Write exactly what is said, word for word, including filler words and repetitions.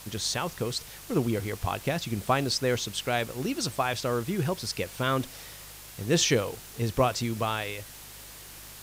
just South Coast, or the We Are Here podcast. You can find us there, subscribe, leave us a five-star review, helps us get found. And this show is brought to you by